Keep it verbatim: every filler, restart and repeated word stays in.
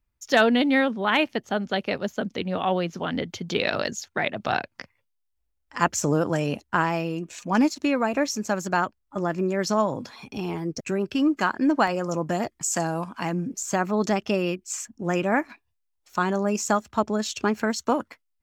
stone in your life, it sounds like it was something you always wanted to do, is write a book. Absolutely. I wanted to be a writer since I was about eleven years old, and drinking got in the way a little bit. So I'm several decades later, finally self-published my first book.